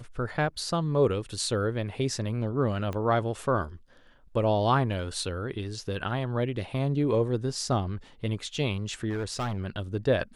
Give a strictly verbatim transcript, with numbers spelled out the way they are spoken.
perhaps some motive to serve in hastening the ruin of a rival firm. But all I know, sir, is that I am ready to hand you over this sum in exchange for your assignment of the debt.